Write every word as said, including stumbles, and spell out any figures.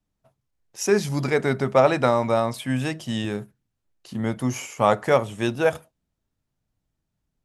Tu sais, je voudrais te, te parler d'un d'un sujet qui, euh, qui me touche à cœur, je vais dire.